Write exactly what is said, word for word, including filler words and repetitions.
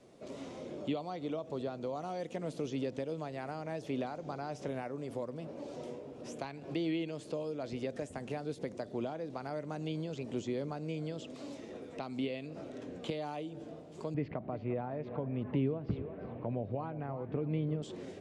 Y vamos a seguirlo apoyando. Van a ver que nuestros silleteros mañana van a desfilar, van a estrenar uniforme. Están divinos todos, las silletas están quedando espectaculares, van a haber más niños, inclusive más niños también que hay con discapacidades cognitivas, como Juana, otros niños